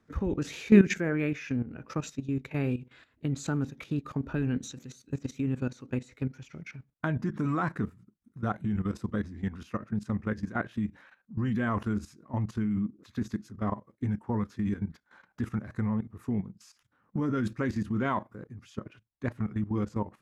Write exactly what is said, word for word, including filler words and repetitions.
report was huge variation across the U K in some of the key components of this of this universal basic infrastructure. And did the lack of that universal basic infrastructure in some places actually read out as onto statistics about inequality and different economic performance? Were those places without their infrastructure definitely worse off?